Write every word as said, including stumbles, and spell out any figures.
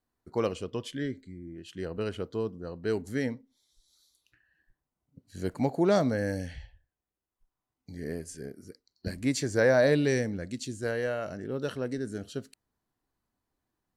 בכל הרשתות שלי, כי יש לי הרבה רשתות והרבה עוקבים, וכמו כולם, זה, זה, להגיד שזה היה אלם, להגיד שזה היה, אני לא יודע איך להגיד את זה, אני חושב